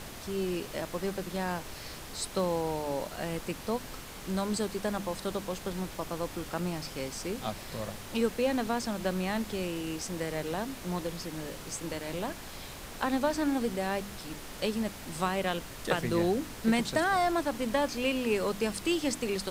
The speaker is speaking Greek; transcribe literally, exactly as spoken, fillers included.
εκεί από δύο παιδιά στο ε, TikTok. Νόμιζα ότι ήταν από αυτό το απόσπασμα του Παπαδόπουλου, καμία σχέση. Α, τώρα. Οι οποίοι ανεβάσαν, ο Νταμιάν και η Σιντερέλα, η Modern Cinderella, ανεβάσαν ένα βιντεάκι, έγινε viral και παντού. Μετά έμαθα από την Dutch Lily ότι αυτή είχε στείλει στο